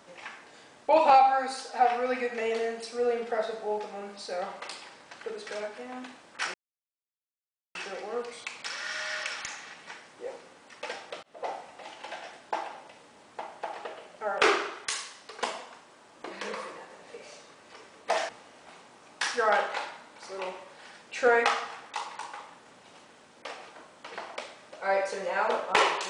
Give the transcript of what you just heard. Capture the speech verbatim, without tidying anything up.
Both hoppers have really good maintenance, really impressive both of them, so put this back in. Make sure it works. Yep. Alright. Alright, this little tray. Alright, so now um,